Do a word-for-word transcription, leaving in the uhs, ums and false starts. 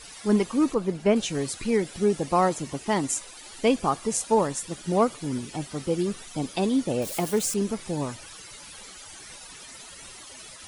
When the group of adventurers peered through the bars of the fence, they thought this forest looked more gloomy and forbidding than any they had ever seen before.